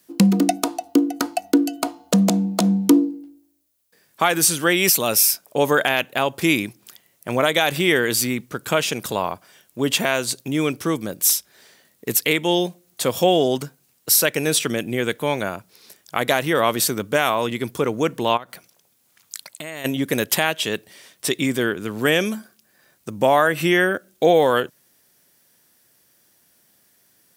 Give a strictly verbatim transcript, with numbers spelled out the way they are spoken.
Hi, this is Ray Islas over at L P, and what I got here is the Percussion Claw, which has new improvements. It's able to hold a second instrument near the conga. I got here, obviously, the bell. You can put a wood block, and you can attach it to either the rim, the bar here, or